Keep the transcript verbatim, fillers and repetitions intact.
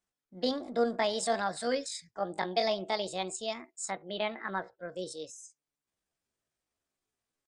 Vinc d'un país on els ulls, com també la intel·ligència, s'admiren amb els prodigis.